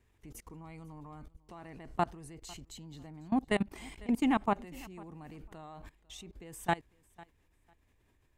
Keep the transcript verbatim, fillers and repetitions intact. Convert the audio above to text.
Fiți cu noi în următoarele patruzeci și cinci de minute. Emisiunea poate fi urmărită și pe site